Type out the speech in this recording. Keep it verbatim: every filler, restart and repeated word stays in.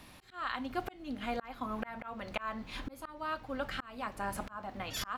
ค่ะอันนี้ก็เป็นหนึ่งไฮไลท์ของโรงแรมเราเหมือนกันไม่ทราบว่าคุณลูกค้าอยากจะสปาแบบไหนคะ